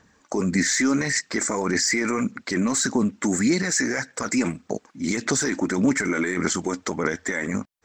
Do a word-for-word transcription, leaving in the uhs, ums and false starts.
condiciones que favorecieron que no se contuviera ese gasto a tiempo. Y esto se discutió mucho en la ley de presupuesto para este año,